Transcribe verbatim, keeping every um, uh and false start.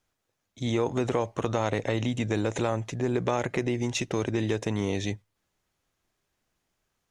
Io vedrò approdare ai lidi dell'Atlantide le barche dei vincitori degli Ateniesi.